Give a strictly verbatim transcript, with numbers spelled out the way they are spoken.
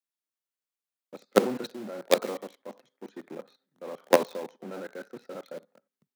Les preguntes tindran quatre respostes possibles, de les quals sols una d'aquestes serà certa.